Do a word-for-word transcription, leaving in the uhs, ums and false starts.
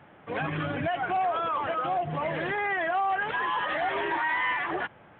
Let's go! Let's go, bro!